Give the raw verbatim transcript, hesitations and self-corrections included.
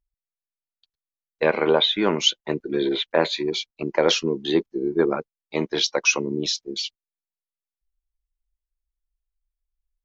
Les relacions entre les espècies encara són objecte de debat entre els taxonomistes.